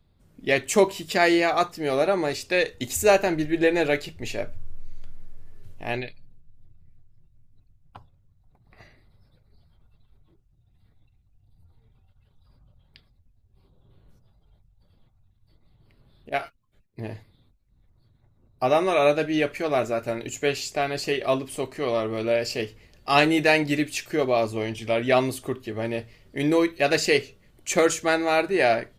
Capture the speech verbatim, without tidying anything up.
Ya çok hikayeye atmıyorlar ama işte ikisi zaten birbirlerine rakipmiş hep. Yani ya ne? Adamlar arada bir yapıyorlar zaten. Üç beş tane şey alıp sokuyorlar böyle şey. Aniden girip çıkıyor bazı oyuncular. Yalnız kurt gibi. Hani ünlü oy- ya da şey Churchman vardı ya.